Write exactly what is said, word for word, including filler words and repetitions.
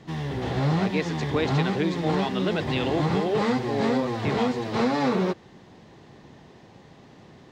I guess it's a question of who's more on the limit, Neil Hawke or Tim Austin.